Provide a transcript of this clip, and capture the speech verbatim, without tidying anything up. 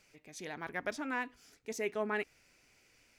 Que si la marca personal, que si hay como